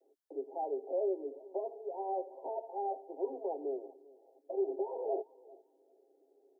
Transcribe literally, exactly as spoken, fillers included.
They caught his head in this fussy-ass, hot-ass room I'm in. And he's going,